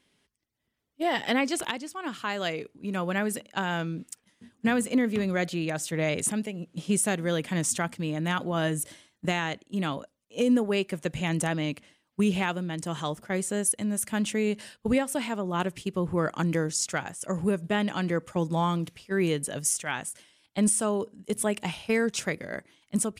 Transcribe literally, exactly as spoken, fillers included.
Yeah. And I just, I just want to highlight, you know, when I was, um, when I was interviewing Reggie yesterday, something he said really kind of struck me. And that was that, you know, in the wake of the pandemic, we have a mental health crisis in this country, but we also have a lot of people who are under stress or who have been under prolonged periods of stress. And so it's like a hair trigger. And so